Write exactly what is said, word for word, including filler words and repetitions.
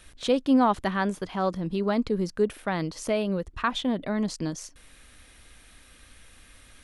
Shaking off the hands that held him, he went to his good friend, saying with passionate earnestness,